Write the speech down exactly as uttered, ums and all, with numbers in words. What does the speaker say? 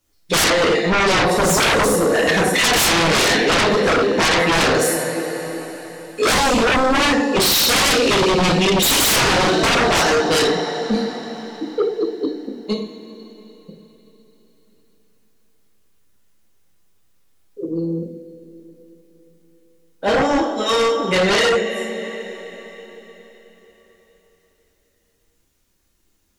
يعني هو مخصص هتحس يعني لو تعرفيها بس ايه هو الشيء اللي ما بيمشيش على الارض على الباب؟ اه اه جمال